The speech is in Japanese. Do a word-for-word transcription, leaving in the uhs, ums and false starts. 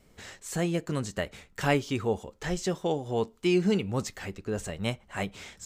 最悪の事態、回避方法、対処方法っていう風に文字書いてくださいね。はい。